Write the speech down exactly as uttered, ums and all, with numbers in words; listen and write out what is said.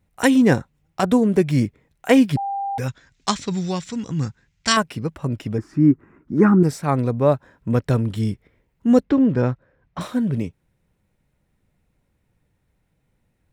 ꯑꯩꯅ ꯑꯗꯣꯝꯗꯒꯤ ꯑꯩꯒꯤ ꯗ ꯑꯐꯕ ꯋꯥꯐꯝ ꯑꯃ ꯇꯥꯈꯤꯕ ꯐꯪꯈꯤꯕꯁꯤ ꯌꯥꯝꯅ ꯁꯥꯡꯂꯕ ꯃꯇꯝꯒꯤ ꯃꯇꯨꯡꯗ ꯑꯍꯥꯟꯕꯅꯤ꯫